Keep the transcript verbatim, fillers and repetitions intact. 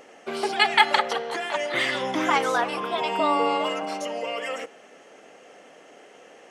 I love you, Clinical.